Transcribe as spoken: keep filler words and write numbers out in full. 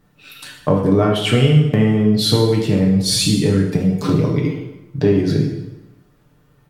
of the live stream, and so we can see everything clearly. Daisy.